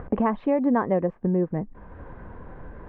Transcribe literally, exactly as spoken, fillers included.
The cashier did not notice the movement.